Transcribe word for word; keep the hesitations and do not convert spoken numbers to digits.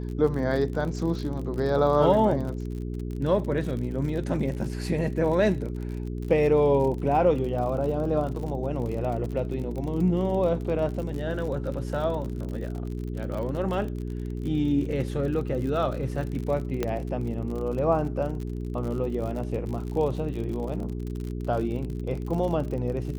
Los míos ahí están sucios, tú que ya lavado, no, imagínate. No, por eso, los míos también están sucios en este momento. Pero claro, yo ya ahora ya me levanto como, bueno, voy a lavar los platos y no como, no, voy a esperar hasta mañana o hasta pasado. No, ya, ya lo hago normal. Y eso es lo que ha ayudado. Ese tipo de actividades también a uno lo levantan, a uno lo llevan a hacer más cosas. Yo digo, bueno, está bien. Es como mantener ese